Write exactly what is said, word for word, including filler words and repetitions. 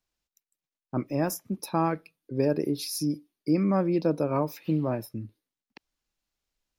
Am ersten Tag werde ich Sie immer wieder darauf hinweisen.